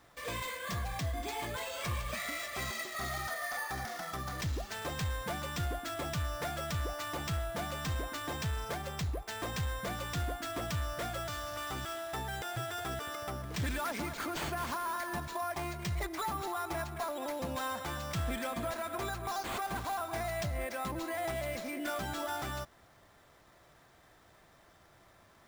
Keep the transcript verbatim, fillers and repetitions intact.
रही खुशहाल पड़ी गौआ में पौआ, रग रग में बसल हवे रहू रे ही नौआ।